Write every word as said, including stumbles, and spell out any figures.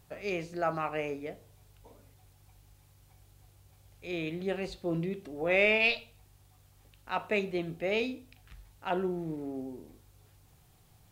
és la marelle. E li ha rispondut, uè, a pei d'empei, allo